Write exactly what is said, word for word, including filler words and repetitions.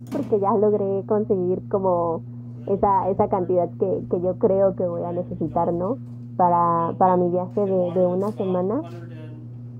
porque ya logré conseguir como esa esa cantidad que, que yo creo que voy a necesitar, ¿no? Para, para mi viaje de, de una semana.